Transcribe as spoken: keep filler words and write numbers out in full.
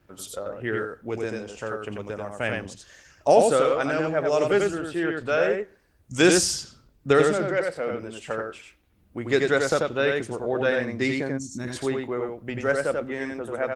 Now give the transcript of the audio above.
uh, here within this church and within our families. Also, I know we have a lot of visitors here today. This, there's no dress code in this church. We get dressed up today because we're ordaining deacons. Next week we'll be dressed up again because we have